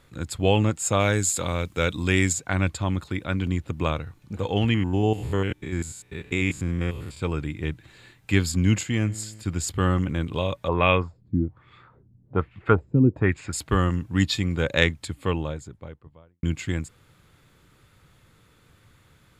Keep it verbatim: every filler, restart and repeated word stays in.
It's walnut-sized, uh, that lays anatomically underneath the bladder. The only rule for it is it aids in male fertility. It gives nutrients to the sperm, and it lo- allows to that facilitates the sperm reaching the egg to fertilize it by providing nutrients.